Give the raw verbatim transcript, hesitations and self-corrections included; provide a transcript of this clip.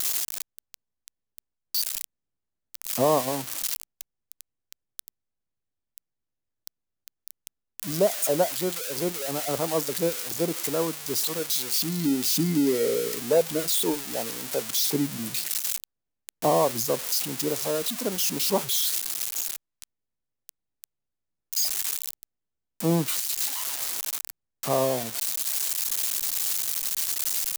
اه اه. لا لا، غير غير انا انا فاهم قصدك، غير غير الكلاود ستورج، في في لاب نفسه يعني انت بتشتري بيه. اه بالظبط، سكين كتير، فعشان كده مش مش وحش. امم. اه